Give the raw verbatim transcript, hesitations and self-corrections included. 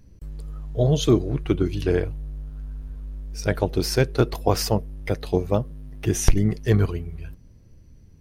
onze route de Villers, cinquante-sept, trois cent quatre-vingts Guesseling-Hémering